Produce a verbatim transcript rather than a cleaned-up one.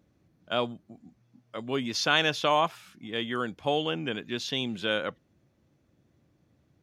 Uh, will you sign us off? You're in Poland, and it just seems uh,